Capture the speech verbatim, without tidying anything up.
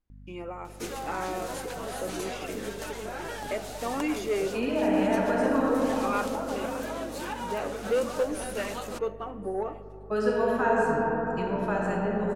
Tinha lá a, a, a sanduíche. É tão ligeiro. Deu tão certo, ficou tão boa. Pois eu vou fazer. Eu vou fazer de novo.